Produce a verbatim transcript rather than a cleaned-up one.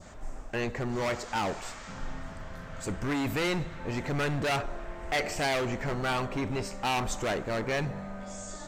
and then come right out. So breathe in as you come under, exhale as you come round, keeping this arm straight. Go again.